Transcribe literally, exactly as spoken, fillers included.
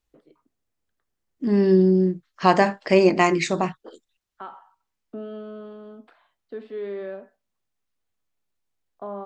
嗯，好的，可以，来你说吧。好，嗯，就是。